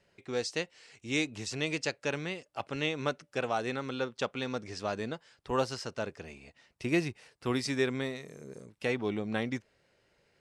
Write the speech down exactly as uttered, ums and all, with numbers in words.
Request है, ये घिसने के चक्कर में अपने मत करवा देना, मतलब चप्पलें मत घिसवा देना, थोड़ा सा सतर्क रहिए। ठीक है जी, थोड़ी सी देर में क्या ही बोलूँ, नाइन्टी